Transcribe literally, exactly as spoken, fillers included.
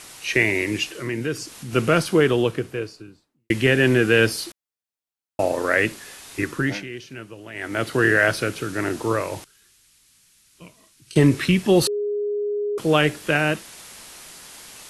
changed. I mean, this the best way to look at this is to get into this all right. The appreciation of the land, that's where your assets are going to grow. Can people like that